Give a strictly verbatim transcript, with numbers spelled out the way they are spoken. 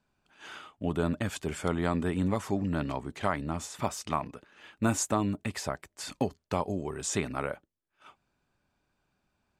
Och den efterföljande invasionen av Ukrainas fastland nästan exakt åtta år senare.